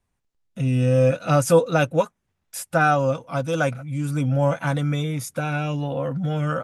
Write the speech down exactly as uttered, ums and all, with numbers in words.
Yeah. Uh, so like what style are they like usually more anime style or more